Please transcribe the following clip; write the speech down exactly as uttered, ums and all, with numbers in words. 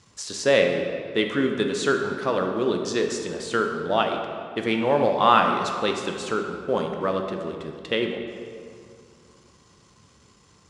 It's to say, they prove that a certain color will exist in a certain light if a normal eye is placed at a certain point relatively to the table.